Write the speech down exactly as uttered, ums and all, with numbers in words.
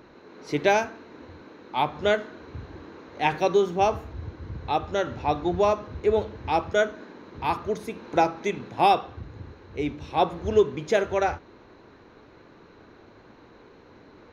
সেটা আপনার একাদশ ভাব, আপনার ভাগ্যভাব এবং আপনার আকস্মিক প্রাপ্তির ভাব, এই ভাবগুলো বিচার করা